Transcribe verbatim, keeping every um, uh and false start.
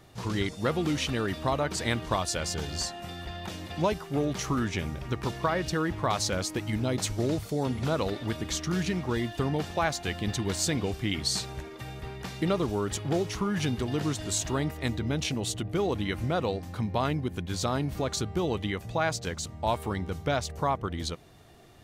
create revolutionary products and processes. Like Rolltrusion, the proprietary process that unites roll-formed metal with extrusion-grade thermoplastic into a single piece. In other words, Rolltrusion delivers the strength and dimensional stability of metal combined with the design flexibility of plastics, offering the best properties of